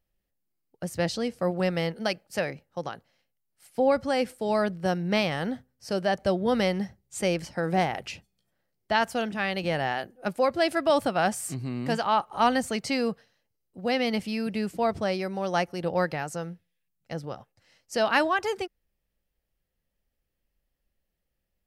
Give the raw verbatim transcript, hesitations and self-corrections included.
especially for women, like, sorry, hold on. Foreplay for the man so that the woman saves her vag. That's what I'm trying to get at. A foreplay for both of us. Because mm-hmm. uh, honestly, too, women, if you do foreplay, you're more likely to orgasm as well. So I want to think